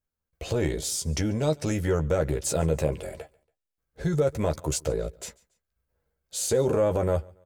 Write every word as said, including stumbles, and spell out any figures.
Please do not leave your baggage unattended. Hyvät matkustajat. Seuraavana